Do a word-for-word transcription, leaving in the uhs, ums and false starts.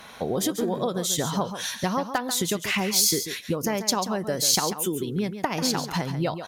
我是国二的时候，然后当时就开始有在教会的小组里面带小朋友，